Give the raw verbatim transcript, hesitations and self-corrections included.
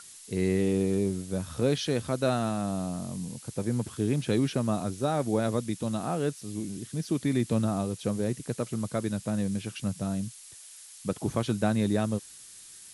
ואחרי שאחד הכתבים הבכירים שהיו שם עזב, הוא היה עבד בעיתון הארץ, אז הכניסו אותי לעיתון הארץ שם, והייתי כתב של מכבי נתניה במשך שנתיים, בתקופה של דניאל יאמר.